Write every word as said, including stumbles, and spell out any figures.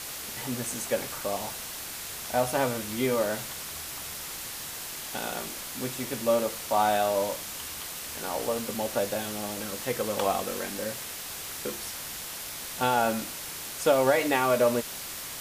and this is gonna crawl. I also have a viewer, um, which you could load a file, and I'll load the multi-demo, and it'll take a little while to render. Oops. Um, so right now it only